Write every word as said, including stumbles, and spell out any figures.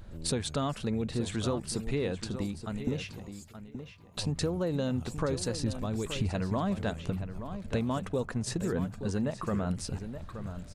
So startling would his results appear to the uninitiated. Until they learned the processes by which he had arrived at them, they might well consider him as a necromancer.